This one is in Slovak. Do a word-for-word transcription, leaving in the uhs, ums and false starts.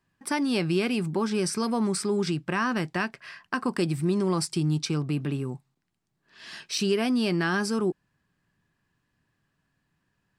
Strácanie viery v Božie slovo mu slúži práve tak, ako keď v minulosti ničil Bibliu. Šírenie názoru